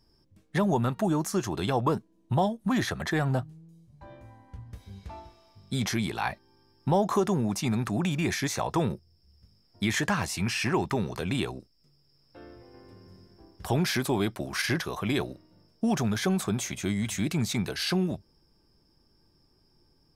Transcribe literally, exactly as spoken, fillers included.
让我们不由自主地要问：猫为什么这样呢？一直以来，猫科动物既能独立猎食小动物，也是大型食肉动物的猎物。同时，作为捕食者和猎物，物种的生存取决于决定性的生物